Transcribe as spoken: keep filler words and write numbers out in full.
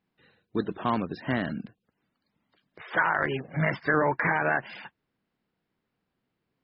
with the palm of his hand. Sorry, Mister Okada.